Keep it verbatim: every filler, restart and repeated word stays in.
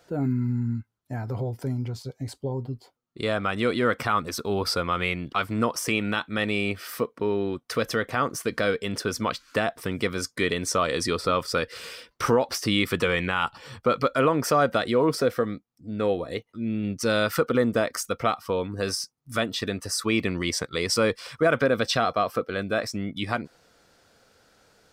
um, yeah, the whole thing just exploded. Yeah, man, your your account is awesome. I mean, I've not seen that many football Twitter accounts that go into as much depth and give as good insight as yourself. So props to you for doing that. But but alongside that, you're also from Norway, and uh, Football Index, the platform, has ventured into Sweden recently. So we had a bit of a chat about Football Index, and you hadn't